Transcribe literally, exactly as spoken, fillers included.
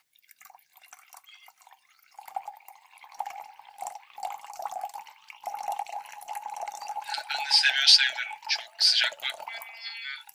Ben de seviyor sayılırım. Çok sıcak bakmıyorum ama